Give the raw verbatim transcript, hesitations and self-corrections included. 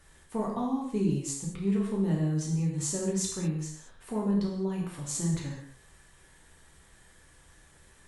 For all these, the beautiful meadows near the Soda Springs form a delightful center.